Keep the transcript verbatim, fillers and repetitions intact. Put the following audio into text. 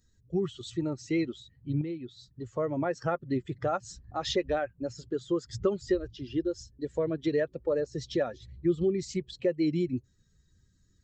recursos financeiros e meios de forma mais rápida e eficaz a chegar nessas pessoas que estão sendo atingidas de forma direta por essa estiagem. E os municípios que aderirem